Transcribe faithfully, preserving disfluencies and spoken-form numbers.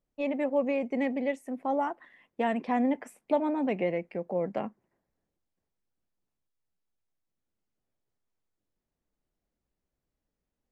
yeni bir hobi edinebilirsin falan. Yani kendini kısıtlamana da gerek yok orada.